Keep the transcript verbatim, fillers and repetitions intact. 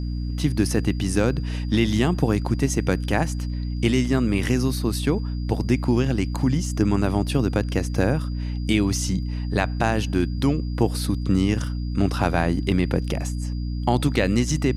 de cet épisode, les liens pour écouter ces podcasts et les liens de mes réseaux sociaux pour découvrir les coulisses de mon aventure de podcasteur et aussi la page de dons pour soutenir mon travail et mes podcasts. En tout cas, n'hésitez